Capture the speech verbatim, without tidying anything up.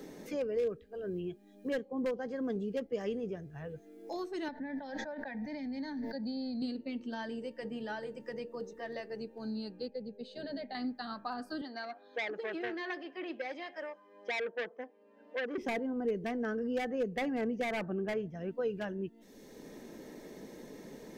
ਛੇ ਵੇਲੇ ਉੱਠ ਕੇ ਲੰਨੀ ਆ ਮੇਰੇ ਕੋਲ ਬਹੁਤਾ ਚਿਰ ਮੰਜੀ ਤੇ ਪਿਆ ਹੀ ਨਹੀਂ ਜਾਂਦਾ ਹੈਗਾ ਉਹ ਫਿਰ ਆਪਣਾ ਟੌਰ ਸ਼ੌਰ ਕੱਢਦੇ ਰਹਿੰਦੇ ਨਾ ਕਦੀ ਨੀਲ ਪੇਂਟ ਲਾ ਲਈ ਤੇ ਕਦੀ ਲਾ ਲਈ ਤੇ ਕਦੇ ਕੁਝ ਕਰ ਲਿਆ ਕਦੀ ਪੋਨੀ ਅੱਗੇ ਕਦੀ ਪਿੱਛੇ ਉਹਨਾਂ ਦੇ ਟਾਈਮ ਤਾਂ ਪਾਸ ਹੋ ਜਾਂਦਾ ਵਾ ਤੁਸੀਂ ਉਹਨਾਂ ਲੱਗੇ ਘੜੀ ਬਹਿ ਜਾ ਕਰੋ ਚੱਲ ਪੁੱਤ ਉਹਦੀ ਸਾਰੀ ਉਮਰ ਏਦਾਂ ਹੀ ਲੰਘ ਗਈ ਆ ਤੇ ਏਦਾਂ ਹੀ ਮੈਂ ਨਹੀਂ ਚਾਹ ਰੱਬ ਨੰਗਾਈ ਜਾਵੇ ਕੋਈ ਗੱਲ ਨਹੀਂ